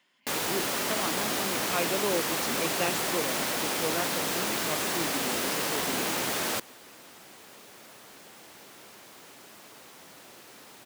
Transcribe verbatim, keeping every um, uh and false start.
Bu tamamen, hani, faydalı olduğu için egzersiz olarak doktorlar tarafından tavsiye ediliyor spor.